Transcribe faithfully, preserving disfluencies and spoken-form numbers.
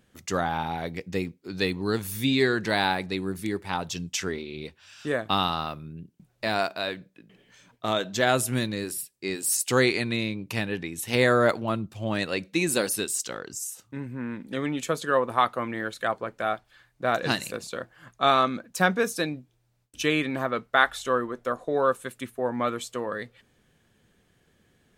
drag. They they revere drag. They revere pageantry. Yeah. Um. Uh. uh, uh Jasmine is is straightening Kennedy's hair at one point. Like, these are sisters. Mm-hmm. And when you trust a girl with a hot comb near your scalp like that, that is Honey. a sister. Um. Tempest and Jaden have a backstory with their Horror fifty-four mother story.